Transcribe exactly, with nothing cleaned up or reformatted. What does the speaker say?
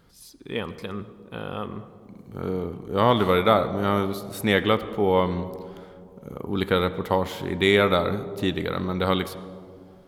egentligen. Um... Jag har aldrig varit där, men jag har sneglat på um, olika reportageidéer där tidigare, men det har liksom